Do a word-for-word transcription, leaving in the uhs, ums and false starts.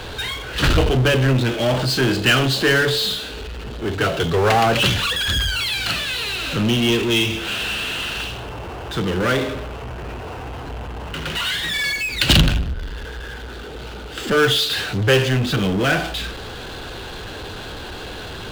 A couple bedrooms and offices downstairs. We've got the garage immediately to the right. First bedroom to the left.